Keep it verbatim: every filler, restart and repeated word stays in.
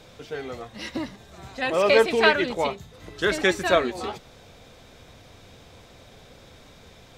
შეიძლება. ჯერ სქესიც არ ვიცი. ჯერ სქესიც არ ვიცი.